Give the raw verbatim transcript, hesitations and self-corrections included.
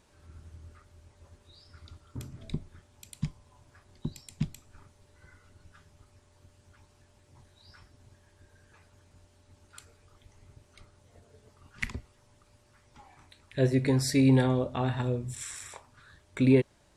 As you can see now, I have cleared